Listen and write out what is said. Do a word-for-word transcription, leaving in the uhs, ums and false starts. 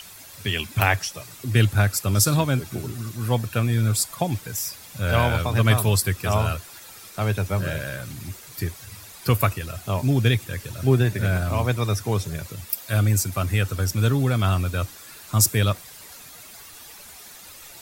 Bill Paxton. Bill Paxton. Men sen har vi en Robert Downey juniors kompis. Ja, vad fan de är han? Två stycken ja. Så här. Jag vet inte vem det är. Eh, typ tuffa killar. Ja. Moderiktiga killar. Moderiktiga killar. Eh, ja, jag vet inte vad den skådespelaren heter. Jag minns inte vad han heter faktiskt. Men det roliga med han är det att han spelar